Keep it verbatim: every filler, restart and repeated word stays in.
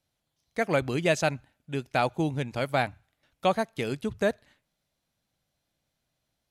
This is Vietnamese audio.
Các loại bưởi da xanh được tạo khuôn hình thỏi vàng, có khắc chữ chúc Tết